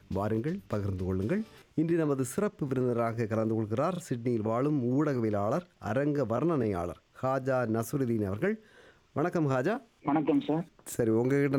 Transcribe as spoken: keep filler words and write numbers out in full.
வாருங்கள், பகிர்ந்து கொள்ளுங்கள். இன்று நமது சிறப்பு விருந்தினராக கலந்து கொள்கிறார் சிட்னியில் வாழும் ஊடகவியலாளர், அரங்க வர்ணனையாளர் ஹாஜா நசுருதீன் அவர்கள். வணக்கம் ஹாஜா. வணக்கம் சார். சரி, உங்ககிட்ட